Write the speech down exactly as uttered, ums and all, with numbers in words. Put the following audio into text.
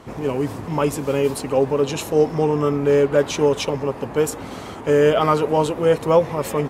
You know, we might have been able to go, but I just thought Mullen and uh, Redshaw chomping at the bit, uh, and as it was, it worked well. I think